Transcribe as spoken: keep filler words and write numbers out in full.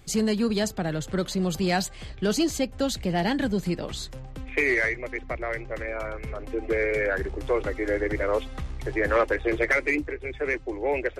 de lluvias para los próximos días, los insectos quedarán reducidos. Sí, ahir mateix parlàvem també amb, amb gent d'agricultors d'aquí de, de Vinaròs, que diuen, no, la presència, encara tenim presència de pulgó en aquesta